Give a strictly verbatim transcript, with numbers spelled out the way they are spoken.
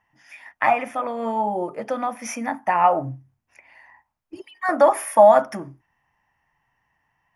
Aí ele falou: "Eu tô na oficina tal", e me mandou foto.